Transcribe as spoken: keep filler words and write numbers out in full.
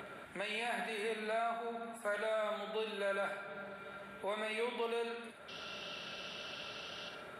من يهده الله فلا مضل له ومن يضلل